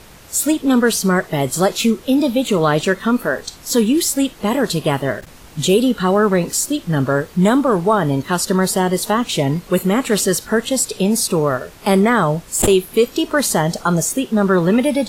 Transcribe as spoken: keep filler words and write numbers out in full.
Sleep Number smart beds let you individualize your comfort, so you sleep better together. J D Power ranks Sleep Number number one in customer satisfaction with mattresses purchased in-store. And now, save fifty percent on the Sleep Number limited